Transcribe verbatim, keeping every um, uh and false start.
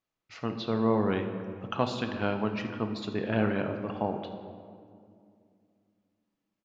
He confronts Aurori, accosting her when she comes to the area of the halt.